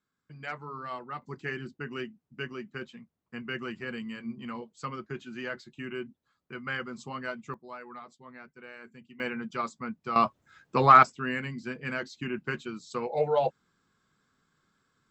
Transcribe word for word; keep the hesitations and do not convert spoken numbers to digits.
never uh, replicate his big league big league pitching and big league hitting. And, you know, some of the pitches he executed that may have been swung at in triple A were not swung at today. I think he made an adjustment uh, the last three innings in, in executed pitches. So overall,